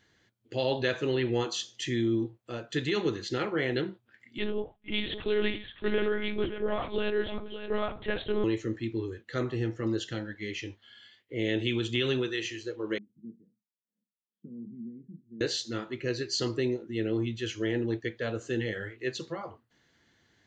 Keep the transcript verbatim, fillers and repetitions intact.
Paul definitely wants to uh, to deal with this. Not random. You know, he's clearly, remember, he would drop letters, he would drop testimony from people who had come to him from this congregation, and he was dealing with issues that were raised with him. So he raises this, not because it's something, you know, he just randomly picked out of thin air. It's a problem.